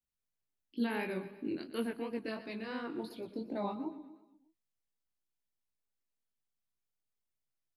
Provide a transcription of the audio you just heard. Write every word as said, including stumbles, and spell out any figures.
Claro, no, o sea, como que te da pena mostrar tu trabajo.